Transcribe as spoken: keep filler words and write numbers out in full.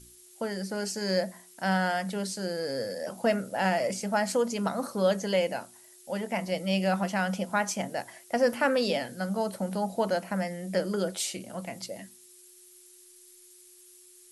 或者说是，呃，就是会呃喜欢收集盲盒之类的，我就感觉那个好像挺花钱的，但是他们也能够从中获得他们的乐趣，我感觉。